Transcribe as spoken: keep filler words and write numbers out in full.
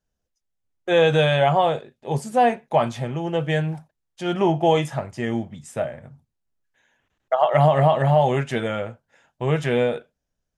对对对，然后我是在管前路那边，就是路过一场街舞比赛，然后然后然后然后我就觉得，我就觉得。